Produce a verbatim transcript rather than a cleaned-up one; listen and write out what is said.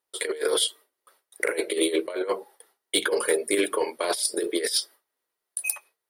quevedos, requerí el palo y con gentil compás de pies